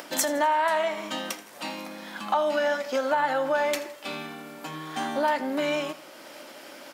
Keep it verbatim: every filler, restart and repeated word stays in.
Tonight, or will you lie awake like me?